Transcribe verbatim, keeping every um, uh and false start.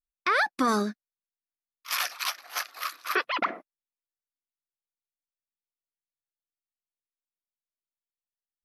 Apple.